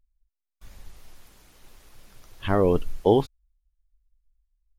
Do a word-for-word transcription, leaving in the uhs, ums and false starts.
Harold also